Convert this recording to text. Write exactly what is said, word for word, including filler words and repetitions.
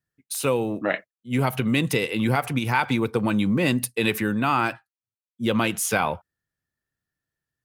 So right. you have to mint it, and you have to be happy with the one you mint. And if you're not, you might sell.